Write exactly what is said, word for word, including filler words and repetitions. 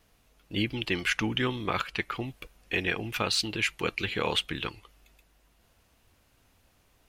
Neben dem Studium machte Kump eine umfassende sportliche Ausbildung.